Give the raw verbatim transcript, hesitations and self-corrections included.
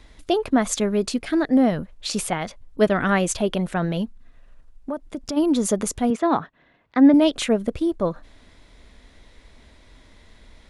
"Think, Master Ridd, you cannot know," she said, with her eyes taken from me, "what the dangers of this place are, and the nature of the people.